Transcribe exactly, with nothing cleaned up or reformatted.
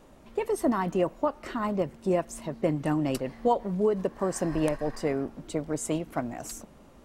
Give us an idea, what kind of gifts have been donated? What would the person be able to, to receive from this?